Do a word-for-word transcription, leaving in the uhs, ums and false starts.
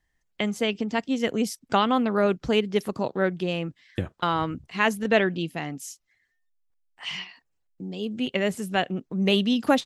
and say Kentucky's at least gone on the road, played a difficult road game, yeah. um, has the better defense. Maybe this is that maybe question